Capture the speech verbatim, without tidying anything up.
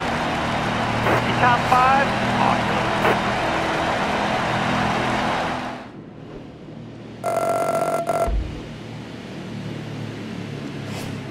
Top five, awesome.